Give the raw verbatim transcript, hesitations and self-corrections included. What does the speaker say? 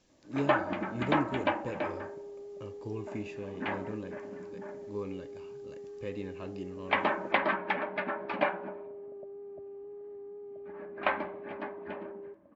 Yeah, you don't go and pet a, a goldfish, right? You don't like like go and like like pet it and hug it and all.